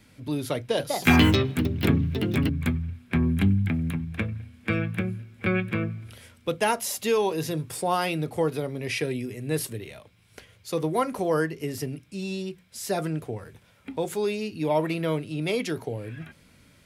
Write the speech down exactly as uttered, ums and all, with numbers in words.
blues like this. Like this. But that still is implying the chords that I'm going to show you in this video. So the one chord is an E seven chord. Hopefully you already know an E major chord.